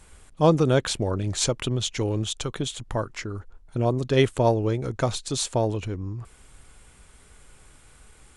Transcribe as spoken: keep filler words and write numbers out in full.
On the next morning Septimus Jones took his departure, and on the day following Augustus followed him.